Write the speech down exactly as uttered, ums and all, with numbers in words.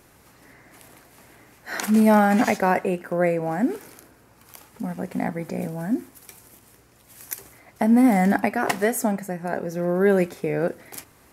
Neon, I got a gray one, more of like an everyday one. And then I got this one because I thought it was really cute.